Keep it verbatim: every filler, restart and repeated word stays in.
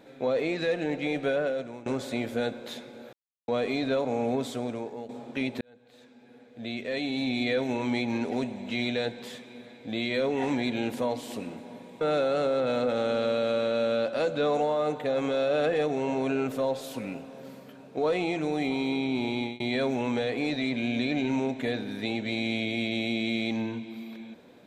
وإذا الجبال نسفت وإذا الرسل أقتت لأي يوم أجلت ليوم الفصل ما أدراك ما يوم الفصل ويل يومئذ للمكذبين